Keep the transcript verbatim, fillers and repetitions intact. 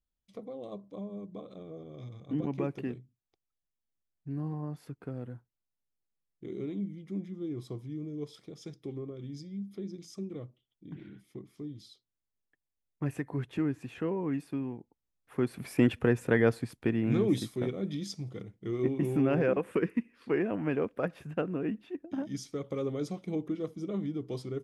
Tava lá a, a, ba- a, a Uma baqueta, baqueta. velho. Nossa, cara. Eu, eu nem vi de onde veio, eu só vi o negócio que acertou meu nariz e fez ele sangrar. E foi, foi isso. Mas você curtiu esse show? Ou isso foi o suficiente pra estragar a sua Não, experiência isso e foi tal? iradíssimo, cara. Eu, Isso, na real, eu- foi, foi a melhor parte da noite. Isso foi a parada mais rock and roll que eu já fiz na vida. Eu posso virar